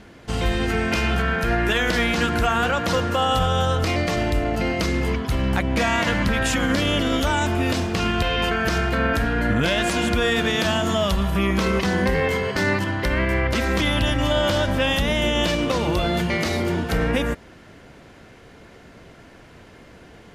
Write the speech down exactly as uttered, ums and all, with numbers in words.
There ain't a cloud up above. I got a picture in a locker that says, baby, I love you. If you didn't look then, boys, hey.